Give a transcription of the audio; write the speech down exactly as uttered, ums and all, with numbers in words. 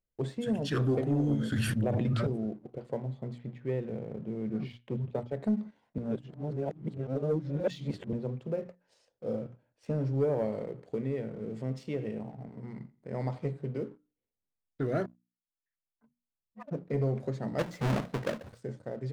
Aussi, Ceux qui on peut tirent très bien beaucoup, ceux qui font beaucoup de l'appliquer maths. aux, aux performances individuelles euh, de, de, ch- de tout un chacun. Euh, je pense d'ailleurs, là, je dis un exemple tout bête. Euh, si un joueur euh, prenait euh, vingt tirs et en, et en marquait que deux, C'est vrai? et ben au prochain match, il en marque quatre, ce sera déjà